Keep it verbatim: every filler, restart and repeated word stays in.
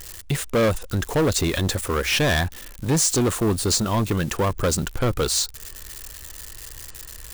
If birth and quality enter for a share, this still affords us an argument to our present purpose.